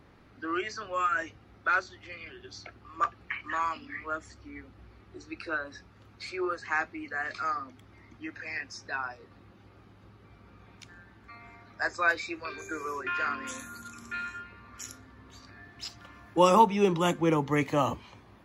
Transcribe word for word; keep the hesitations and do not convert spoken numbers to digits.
The reason why Bowser Junior's mom left you is because she was happy that um your parents died. That's why she went with Gorilla Johnny. Well, I hope you and Black Widow break up.